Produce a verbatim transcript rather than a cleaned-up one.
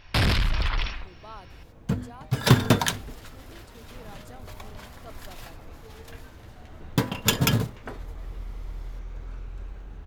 ਤੋਂ ਬਾਅਦ ਪੰਜਾਬ ਦੇ ਛੋਟੇ-ਛੋਟੇ ਰਾਜਾਂ ਉੱਤੇ ਕਬਜ਼ਾ ਕਰ ਲਿਆ।